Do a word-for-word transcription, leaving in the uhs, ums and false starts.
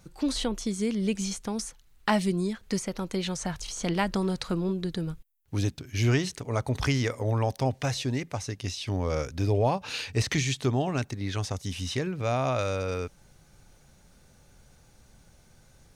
conscientiser l'existence à venir de cette intelligence artificielle-là dans notre monde de demain. Vous êtes juriste, on l'a compris, on l'entend passionné par ces questions de droit. Est-ce que justement l'intelligence artificielle va... Euh